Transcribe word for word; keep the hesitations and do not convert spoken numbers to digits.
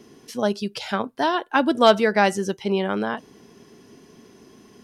like you count that? I would love your guys' opinion on that.